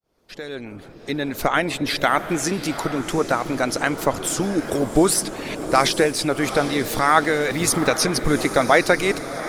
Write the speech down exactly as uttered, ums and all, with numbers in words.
In den Vereinigten Staaten sind die Konjunkturdaten ganz einfach zu robust. Da stellt sich natürlich dann die Frage, wie es mit der Zinspolitik dann weitergeht.